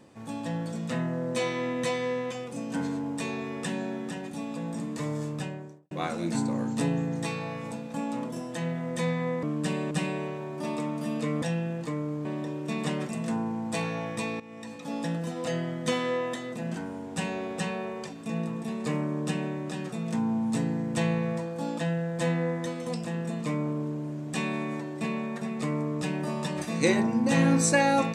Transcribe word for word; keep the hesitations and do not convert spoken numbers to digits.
Violin Star. Heading down south